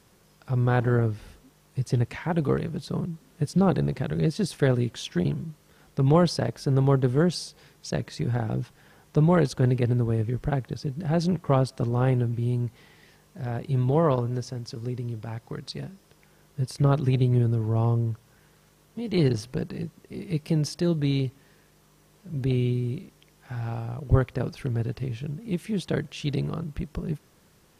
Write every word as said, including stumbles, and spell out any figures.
a matter of, it's in a category of its own. It's not in a category, it's just fairly extreme. The more sects and the more diverse sects you have, the more it's going to get in the way of your practice. It hasn't crossed the line of being uh, immoral in the sense of leading you backwards yet. It's not leading you in the wrong. It is, but it it can still be be uh, worked out through meditation. If you start cheating on people, if